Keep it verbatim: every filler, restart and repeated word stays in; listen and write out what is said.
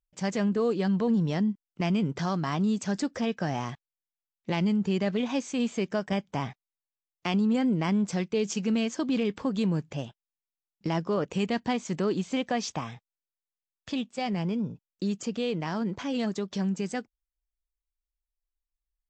저 정도 연봉이면 나는 더 많이 저축할 거야. 라는 대답을 할 수 있을 것 같다. 아니면 난 절대 지금의 소비를 포기 못해. 라고 대답할 수도 있을 것이다. 필자 나는 이 책에 나온 파이어족 경제적